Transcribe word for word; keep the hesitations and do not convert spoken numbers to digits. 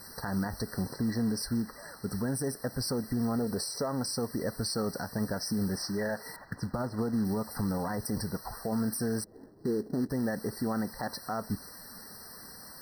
climactic conclusion this week, with Wednesday's episode being one of the strongest Sophie episodes I think I've seen this year. It's buzzworthy work from the writing to the performances. The thing that if you want to catch up,